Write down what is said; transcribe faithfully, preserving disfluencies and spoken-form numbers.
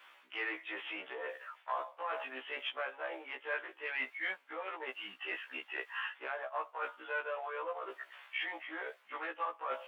gerekçesiyle AK Partili seçmenden yeterli teveccüh görmediği tespiti. Yani AK Partililerden oy alamadık çünkü Cumhuriyet Halk Partisi